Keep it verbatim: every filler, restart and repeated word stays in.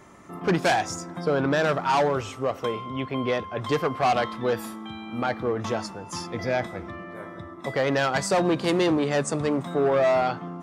pretty fast. So in a matter of hours, roughly, you can get a different product with micro adjustments. Exactly. Exactly. Okay, now I saw when we came in, we had something for uh,